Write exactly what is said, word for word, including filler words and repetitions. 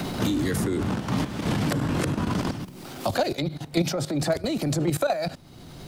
eat your food. Okay, in interesting technique, and to be fair,